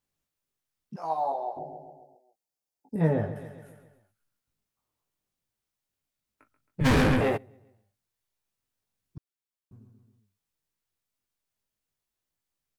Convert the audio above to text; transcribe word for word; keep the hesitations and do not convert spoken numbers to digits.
ああ。ええ、ええ、